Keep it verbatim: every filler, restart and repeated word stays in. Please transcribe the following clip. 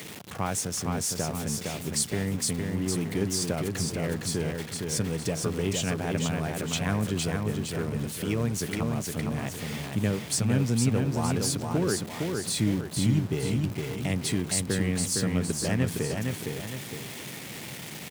processing, processing stuff and stuff, experiencing really good stuff compared to some of the deprivation I've had in my life, the challenges I've been through, and the feelings that come up from that. You know, sometimes I need a lot of support to be big and to experience some of the benefit.